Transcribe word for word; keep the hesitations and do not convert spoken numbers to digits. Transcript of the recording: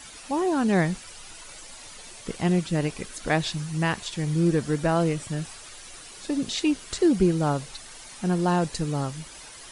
Why on earth? The energetic expression matched her mood of rebelliousness. Shouldn't she too be loved and allowed to love?